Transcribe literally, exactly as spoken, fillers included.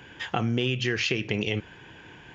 a major shaping impact